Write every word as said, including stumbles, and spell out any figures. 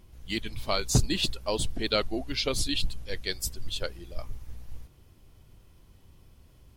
Jedenfalls nicht aus pädagogischer Sicht, ergänzte Michaela.